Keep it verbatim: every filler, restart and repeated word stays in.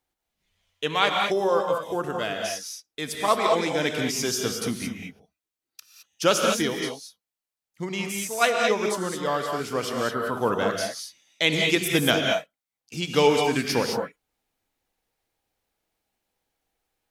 in my core of quarterbacks, it's probably only going to consist of two people. Justin Fields, who needs slightly over two hundred yards for his rushing record for quarterbacks, and he gets the nut. He goes to Detroit.